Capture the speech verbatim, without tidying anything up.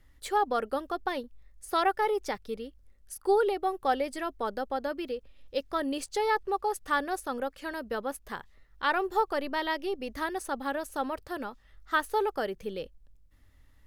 ଛୁଆବର୍ଗଙ୍କ ପାଇଁ ସରକାରୀ ଚାକିରି, ସ୍କୁଲ ଏବଂ କଲେଜର ପଦପଦବୀରେ ଏକ ନିଶ୍ଚୟାତ୍ମକ ସ୍ଥାନ ସଂରକ୍ଷଣ ବ୍ୟବସ୍ଥା ଆରମ୍ଭ କରିବା ଲାଗି ବିଧାନସଭାର ସମର୍ଥନ ହାସଲ କରିଥିଲେ ।